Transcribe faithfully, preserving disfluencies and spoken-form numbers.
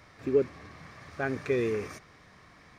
antiguo tanque de